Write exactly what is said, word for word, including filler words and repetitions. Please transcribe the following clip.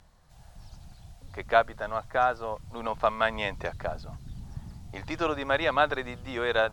che capitano a caso, lui non fa mai niente a caso. Il titolo di Maria, Madre di Dio, era